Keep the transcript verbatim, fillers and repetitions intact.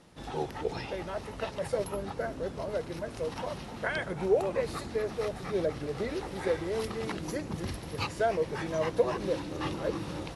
Oh boy. Hey, not to cut myself on the back, right? I gotta get myself up. I could do all that shit that's all to do, like you did it. He said the only thing he didn't do was the sandal, because he never taught him that, right?